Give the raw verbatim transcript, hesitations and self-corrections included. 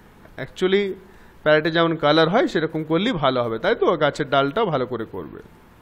Actually প্যারেটে যেমন colour হয় সেরকম করলেই ভালো হবে, তাই তো? গাছের ডালটাও ভালো করে করবে।